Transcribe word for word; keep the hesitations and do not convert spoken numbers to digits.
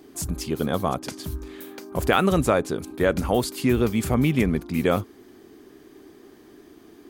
Tieren erwartet. Auf der anderen Seite werden Haustiere wie Familienmitglieder